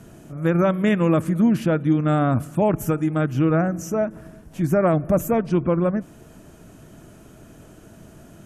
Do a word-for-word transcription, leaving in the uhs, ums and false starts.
verrà meno la fiducia di una forza di maggioranza, ci sarà un passaggio parlamentare.